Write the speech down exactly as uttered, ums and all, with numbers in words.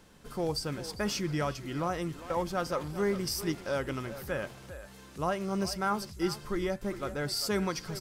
awesome, especially with the R G B lighting. It also has that really sleek ergonomic fit. Lighting on this mouse is pretty epic, like there is so much